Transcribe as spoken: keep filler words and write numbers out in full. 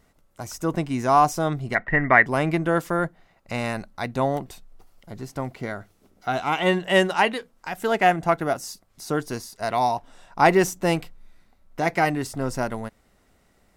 I still think he's awesome. He got pinned by Langendorfer, and I don't, I just don't care. I, I and and I, do, I feel like I haven't talked about Surtis at all. I just think that guy just knows how to win.